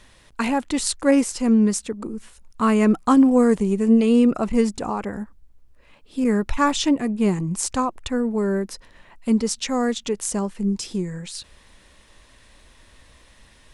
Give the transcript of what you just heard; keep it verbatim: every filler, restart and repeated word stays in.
I have disgraced him, Mister Booth. I am unworthy the name of his daughter." Here passion again stopped her words and discharged itself in tears.